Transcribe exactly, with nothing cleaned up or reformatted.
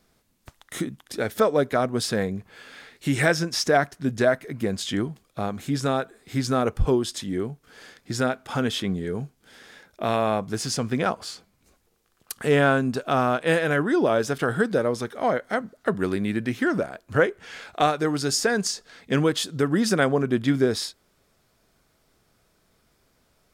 I felt like God was saying, he hasn't stacked the deck against you. Um, he's not, he's not opposed to you. He's not punishing you. Uh, this is something else. And, uh, and, and I realized after I heard that, I was like, oh, I, I really needed to hear that, right? Uh, there was a sense in which the reason I wanted to do this